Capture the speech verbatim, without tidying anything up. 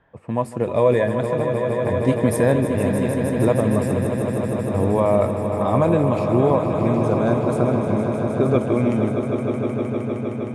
في مصر الأول يعني مثلا أديك مثال يعني بلبن مثلا. هو عمل المشروع من زمان مثلا، تقدر تقول من